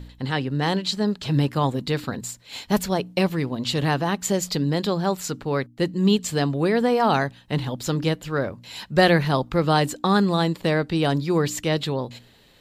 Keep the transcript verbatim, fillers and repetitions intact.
and how you manage them can make all the difference. That's why everyone should have access to mental health support that meets them where they are and helps them get through. BetterHelp provides online therapy on your schedule.